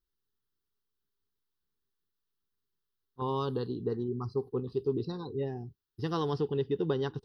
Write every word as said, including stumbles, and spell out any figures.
Oh, dari dari masuk univ itu biasanya nggak ya, biasanya kalau masuk univ itu banyak